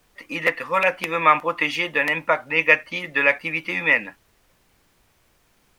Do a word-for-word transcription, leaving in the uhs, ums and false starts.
Il est relativement protégé d'un impact négatif de l'activité humaine.